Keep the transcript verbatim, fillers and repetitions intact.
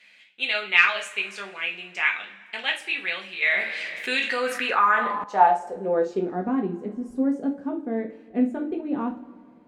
You know, now as things are winding down. And let's be real here, food goes beyond just nourishing our bodies. It's a source of comfort and something we often